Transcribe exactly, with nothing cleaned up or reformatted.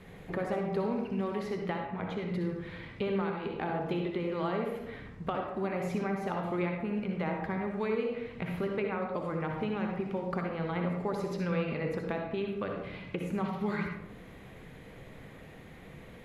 because I don't notice it that much into in my uh, day-to-day life. But when I see myself reacting in that kind of way and flipping out over nothing, like people cutting in line, of course it's annoying and it's a pet peeve, but it's not worth